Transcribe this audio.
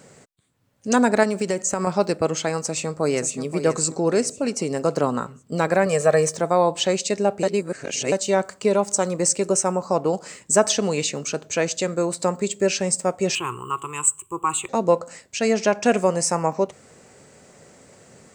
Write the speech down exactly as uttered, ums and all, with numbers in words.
Na nagraniu widać samochody poruszające się po jezdni. Widok z góry z policyjnego drona. Nagranie zarejestrowało przejście dla pieszych, jak kierowca niebieskiego samochodu zatrzymuje się przed przejściem, by ustąpić pierwszeństwa pieszemu. Natomiast po pasie obok przejeżdża czerwony samochód.